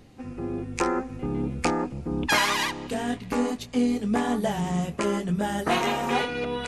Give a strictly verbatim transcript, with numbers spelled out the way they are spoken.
Got to get you into my life, into my life.